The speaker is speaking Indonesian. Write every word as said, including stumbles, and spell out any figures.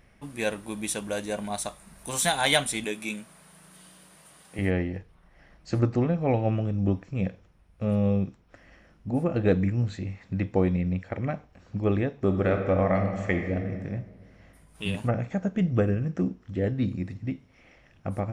biar gue bisa belajar masak, khususnya ayam sih, daging. Iya iya. Sebetulnya kalau ngomongin bulking ya, eh, gue agak bingung sih di poin ini karena gue lihat beberapa orang vegan gitu ya. Iya. Mereka tapi badannya tuh jadi gitu. Jadi apakah